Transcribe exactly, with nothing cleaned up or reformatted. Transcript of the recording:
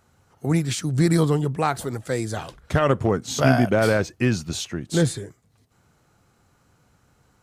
We need to shoot videos on your blocks when the phase out. Counterpoint, Snoopy Badass is the streets. Listen.